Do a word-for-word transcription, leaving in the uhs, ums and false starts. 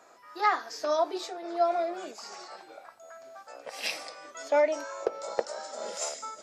Yeah, so I'll be showing you all my moves. Starting.